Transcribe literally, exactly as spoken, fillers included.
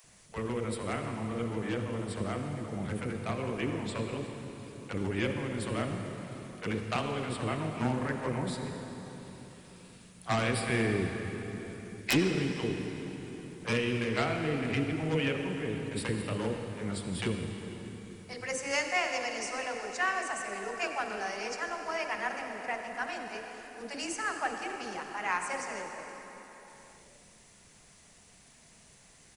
Pueblo venezolano, en nombre del gobierno venezolano y como jefe de Estado lo digo, nosotros, el gobierno venezolano, el Estado venezolano no reconoce a ese írrito e ilegal e ilegítimo gobierno que, que se instaló en Asunción. El presidente de Venezuela, Hugo Chávez, aseveró que cuando la derecha no puede ganar democráticamente, utiliza cualquier vía para hacerse del poder.